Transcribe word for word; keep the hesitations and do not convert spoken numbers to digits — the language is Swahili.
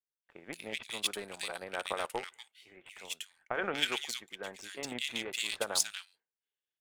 ebi n'ekitundu then omulala naye n'atwalako ekitundu ate nno oyinza okujjukiza nti N U P yakyusa namu